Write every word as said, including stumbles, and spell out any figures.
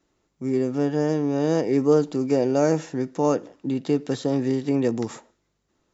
we able to get live report details person visiting the booth